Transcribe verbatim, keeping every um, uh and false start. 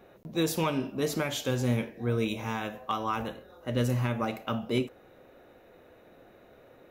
This one, this match doesn't really have a lot of, it doesn't have like a big